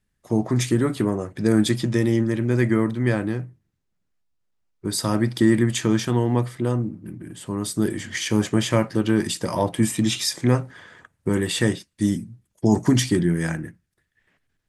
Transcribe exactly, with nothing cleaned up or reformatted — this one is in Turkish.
korkunç geliyor ki bana. Bir de önceki deneyimlerimde de gördüm yani. Böyle sabit gelirli bir çalışan olmak falan, sonrasında çalışma şartları, işte altı üst ilişkisi falan, böyle şey bir korkunç geliyor yani.